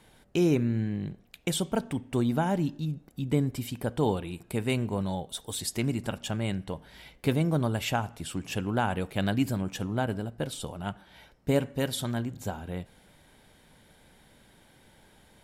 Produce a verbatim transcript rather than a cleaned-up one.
e, e soprattutto i vari identificatori che vengono, o sistemi di tracciamento che vengono lasciati sul cellulare o che analizzano il cellulare della persona per personalizzare